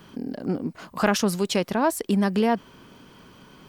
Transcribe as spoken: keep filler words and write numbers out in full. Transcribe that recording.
хорошо звучать раз и наглядно